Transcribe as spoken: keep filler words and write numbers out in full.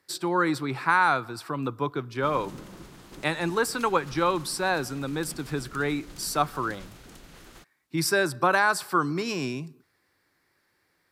stories we have is from the book of Job. And, and listen to what Job says in the midst of his great suffering. He says, "But as for me,